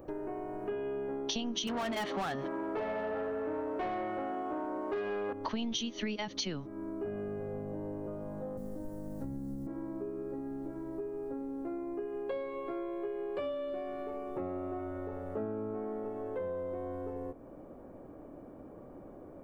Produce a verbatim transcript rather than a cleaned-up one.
King G one F one. Queen G three F two.